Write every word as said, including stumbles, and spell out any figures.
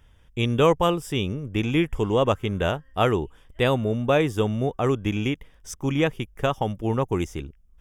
ইন্দৰপাল সিং দিল্লীৰ থলুৱা বাসিন্দা আৰু তেওঁ মুম্বাই, জম্মু আৰু দিল্লীত স্কুলীয়া শিক্ষা সম্পূৰ্ণ কৰিছিল।